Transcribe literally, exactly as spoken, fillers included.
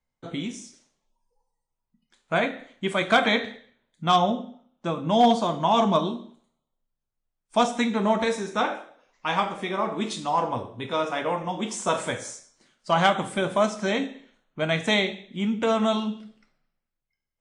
piece, right? If I cut it, now the nose or normal, first thing to notice is that I have to figure out which normal, because I don't know which surface. So I have to first say, when I say internal